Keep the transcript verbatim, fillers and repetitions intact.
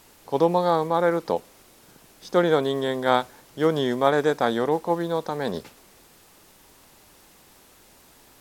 子供が生まれると、一人の人間が世に生まれ出た喜びのために、